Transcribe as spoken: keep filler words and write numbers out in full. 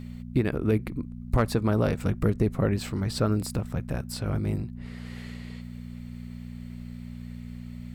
you know, like parts of my life, like birthday parties for my son and stuff like that. So, I mean,